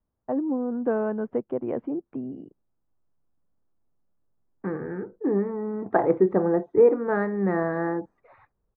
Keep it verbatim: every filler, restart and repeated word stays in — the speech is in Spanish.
Al mundo, no sé qué haría sin ti. Mm, mm, para eso estamos las hermanas.